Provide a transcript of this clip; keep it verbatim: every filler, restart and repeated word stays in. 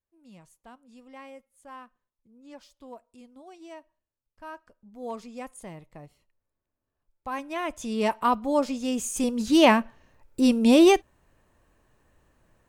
местом является не что иное, как Божья Церковь. Понятие о Божьей семье имеет